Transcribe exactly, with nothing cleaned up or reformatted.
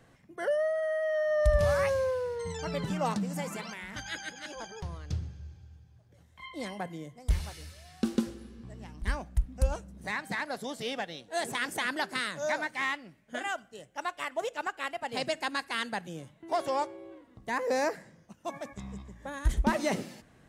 มันเป็นที่หลอกถึงใส่เสียงหมานี่หดหอนนี่ยังบัดนี้นั่นยังบัดนี้นั่นยังเอ้าเออสามสามเราสูสีบัดนี้เออสามสามแล้วค่ะกรรมการเริ่มตีกรรมการบ่มีกรรมการได้บัดนี้ใครเป็นกรรมการบัดนี้โคศกจ้าเหรอป้าป้าใหญ่